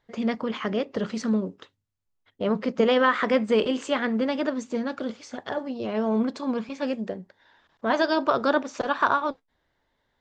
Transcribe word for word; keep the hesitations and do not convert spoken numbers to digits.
هناك والحاجات رخيصة موت. يعني ممكن تلاقي بقى حاجات زي إلسي عندنا كده، بس هناك رخيصة قوي، يعني عملتهم رخيصة جدا. وعايزة اجرب اجرب الصراحة اقعد